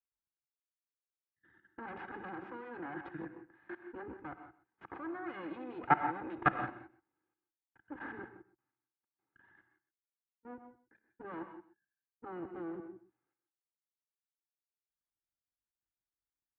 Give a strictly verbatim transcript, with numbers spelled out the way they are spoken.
あ、だからそういうのある。なんか、この絵意味あるみたいな。うん、うん、うん。